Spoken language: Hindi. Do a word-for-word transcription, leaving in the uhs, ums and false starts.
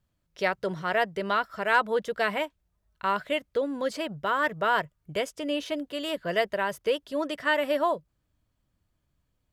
क्या तुम्हारा दिमाग खराब हो चुका है? आख़िर तुम मुझे बार बार डेस्टिनेशन के लिए गलत रास्ते क्यों दिखा रहे हो?